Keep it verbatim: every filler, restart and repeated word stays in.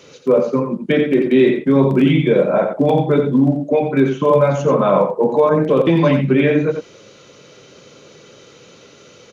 situação do P P B, que obriga a compra do compressor nacional. Ocorre só tem uma empresa